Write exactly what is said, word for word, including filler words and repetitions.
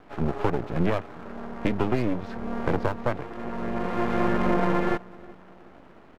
from the footage, and yet he believes that it's authentic.